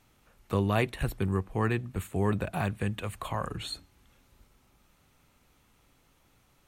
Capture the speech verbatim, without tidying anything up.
The light has been reported before the advent of cars.